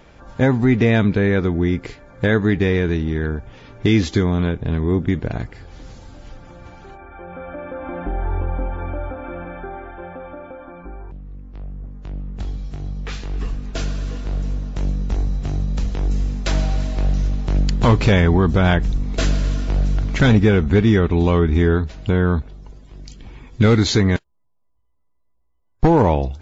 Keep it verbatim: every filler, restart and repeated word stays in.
Every damn day of the week, every day of the year, He's doing it, and we'll be back. Okay, we're back. I'm trying to get a video to load here. They're noticing a coral